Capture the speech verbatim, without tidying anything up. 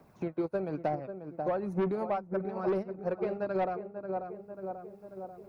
Video से मिलता है। तो आज इस वीडियो में बात करने वाले हैं घर के अंदर अगर आप